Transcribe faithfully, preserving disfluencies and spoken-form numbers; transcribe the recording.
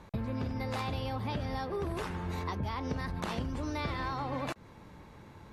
In the light of your halo, I got my angel now.